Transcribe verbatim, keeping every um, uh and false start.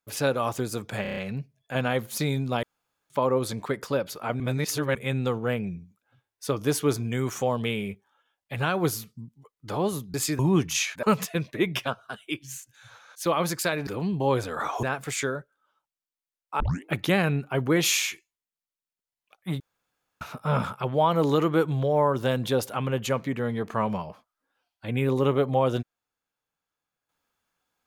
said Authors of Pain, and I've seen like photos and quick clips. I'm Melissa in the ring, so this was new for me, and I was those this is huge, big guys. So I was excited. Those boys are that for sure. I, again, I wish uh, I want a little bit more than just I'm going to jump you during your promo. I need a little bit more than